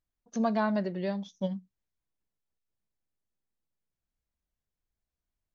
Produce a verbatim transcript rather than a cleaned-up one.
Aklıma gelmedi biliyor musun?